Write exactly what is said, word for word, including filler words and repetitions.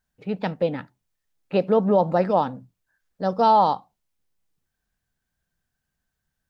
ที่จำเป็นอ่ะเก็บรวบรวมไว้ก่อนแล้วก็